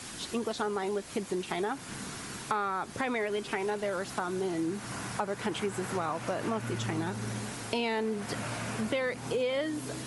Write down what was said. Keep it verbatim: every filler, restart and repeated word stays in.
English online with kids in China. Uh, primarily China. There were some in other countries as well, but mostly China. And there is